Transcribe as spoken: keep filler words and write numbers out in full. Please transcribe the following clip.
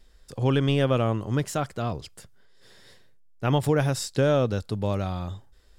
håller med varann om exakt allt. När man får det här stödet och bara